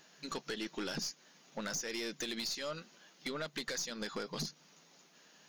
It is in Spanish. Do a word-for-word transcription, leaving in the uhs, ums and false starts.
cinco películas, una serie de televisión y una aplicación de juegos.